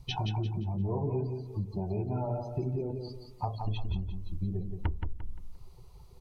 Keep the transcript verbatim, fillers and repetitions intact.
Chandragoris und der Redner Stilios absichtlich zu bieten.